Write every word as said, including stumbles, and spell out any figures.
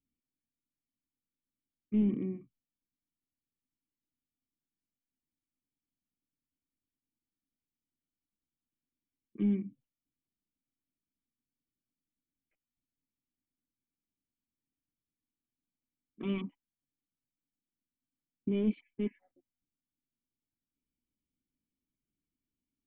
امم. امم. امم. ماشي.